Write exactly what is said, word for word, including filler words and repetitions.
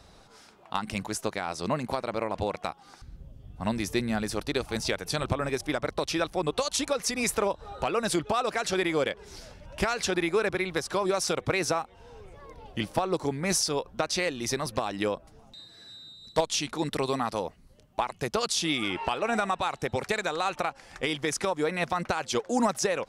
anche in questo caso, non inquadra però la porta, ma non disdegna le sortite offensive. Attenzione al pallone che sfila per Tocci dal fondo, Tocci col sinistro, pallone sul palo, calcio di rigore. Calcio di rigore per il Vescovio, a sorpresa il fallo commesso da Celli se non sbaglio. Tocci contro Donato, parte Tocci, pallone da una parte, portiere dall'altra e il Vescovio è in vantaggio uno a zero